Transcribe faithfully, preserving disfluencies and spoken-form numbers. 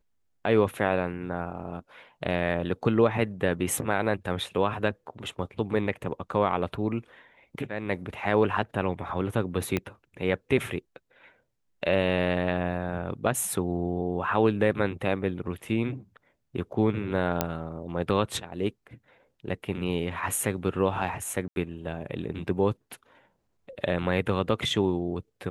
ايوه فعلا. آه، آه، لكل واحد بيسمعنا، انت مش لوحدك ومش مطلوب منك تبقى قوي على طول. كفايه انك بتحاول حتى لو محاولتك بسيطه، هي بتفرق. آه بس وحاول دايما تعمل روتين يكون آه ما يضغطش عليك، لكن يحسسك بالراحة، يحسسك بالانضباط. آه ما يضغطكش وت-